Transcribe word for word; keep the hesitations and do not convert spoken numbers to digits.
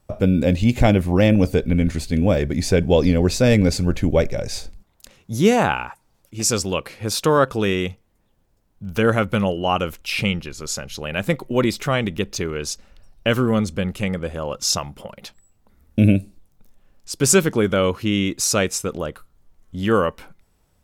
And, and he kind of ran with it in an interesting way. But you said, well, you know, we're saying this and we're two white guys. Yeah. He says, look, historically, there have been a lot of changes, essentially. And I think what he's trying to get to is everyone's been king of the hill at some point. Mm-hmm. Specifically, though, he cites that, like, Europe